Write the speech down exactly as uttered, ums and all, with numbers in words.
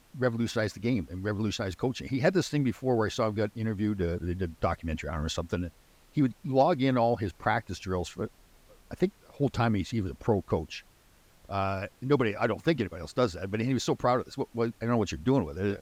revolutionized the game and revolutionized coaching. He had this thing before where I saw him got interviewed, uh, they did a documentary on him or something. He would log in all his practice drills for, I think, the whole time he's, he was a pro coach. Uh, nobody, I don't think anybody else does that, but he was so proud of this. What, what, I don't know what you're doing with it.